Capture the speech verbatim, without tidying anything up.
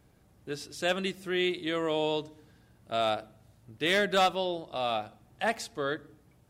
This seventy-three-year-old uh, daredevil uh, expert